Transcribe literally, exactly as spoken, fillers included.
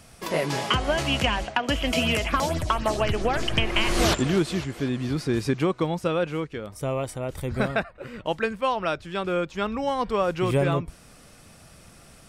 I love you guys. I listen to you at home, on my way to work and at work. Et lui aussi, je lui fais des bisous. C'est Joke. Comment ça va, Joke? Ça va, ça va très bien. En pleine forme là. Tu viens de, tu viens de loin, toi, Joke.